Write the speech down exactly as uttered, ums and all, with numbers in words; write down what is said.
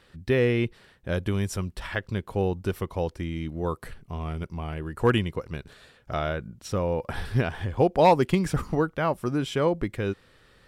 day uh, doing some technical difficulty work on my recording equipment. Uh, so I hope all the kinks are worked out for this show, because